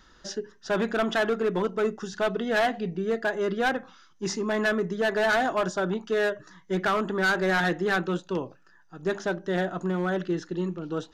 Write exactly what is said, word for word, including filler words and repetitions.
सभी कर्मचारियों के लिए बहुत बड़ी खुशखबरी है कि डीए का एरियर इसी महीना में दिया गया है और सभी के अकाउंट में आ गया है। जी हाँ दोस्तों, आप देख सकते हैं अपने मोबाइल की स्क्रीन पर दोस्तों।